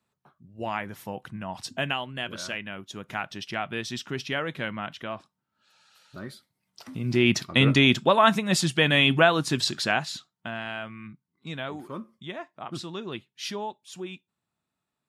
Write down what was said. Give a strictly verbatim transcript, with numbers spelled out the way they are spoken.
why the fuck not? And I'll never yeah. say no to a Cactus Jack versus Chris Jericho match, Garth. Nice. Indeed, I'll indeed. Well, I think this has been a relative success. Um, you know, fun. Yeah, absolutely. Short, sweet,